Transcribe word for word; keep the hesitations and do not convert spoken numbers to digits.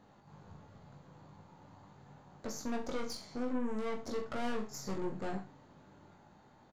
посмотреть фильм не отрекаются любя